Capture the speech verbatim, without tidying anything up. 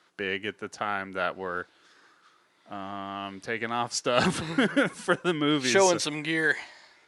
big at the time that were um, taking off stuff for the movies. Showing so, some gear.